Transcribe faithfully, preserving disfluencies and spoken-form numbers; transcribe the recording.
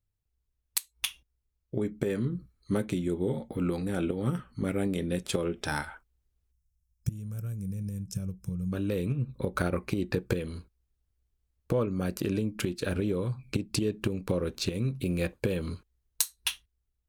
Wi pem ma kiyubo olunge alunga ma rangine col tar. Pii ma rangine nen calo polo maleng okato ki ite pem. Pol mac electric aryo gitye tung poto ceng inget pem.